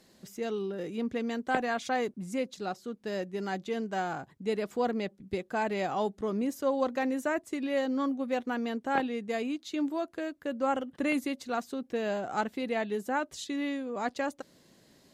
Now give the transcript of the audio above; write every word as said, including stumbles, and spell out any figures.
implementarea așa zece la sută din agenda de reforme pe care au promis-o, organizațiile non-guvernamentale de aici invocă că doar treizeci la sută ar fi realizat și aceasta